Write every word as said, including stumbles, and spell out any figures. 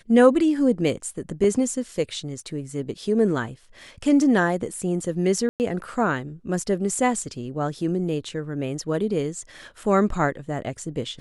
Nobody who admits that the business of fiction is to exhibit human life can deny that scenes of misery and crime must of necessity, while human nature remains what it is, form part of that exhibition.